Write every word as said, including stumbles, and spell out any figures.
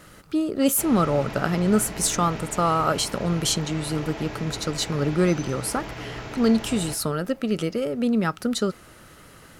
bir resim var orada. Hani nasıl biz şu anda ta işte on beşinci yüzyıldaki yapılmış çalışmaları görebiliyorsak bundan iki yüz yıl sonra da birileri benim yaptığım çalışmaları